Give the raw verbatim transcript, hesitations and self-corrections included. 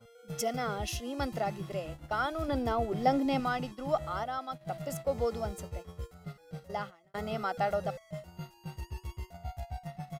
ಜನ ಶ್ರೀಮಂತರಾಗಿದ್ರೆ ಕಾನೂನನ್ನ ಉಲ್ಲಂಘನೆ ಮಾಡಿದ್ರೂ ಆರಾಮಾಗಿ ತಪ್ಪಿಸ್ಕೋಬಹುದು ಅನ್ಸುತ್ತೆ. ಎಲ್ಲ ಹಣನೇ ಮಾತಾಡೋದಪ್ಪ.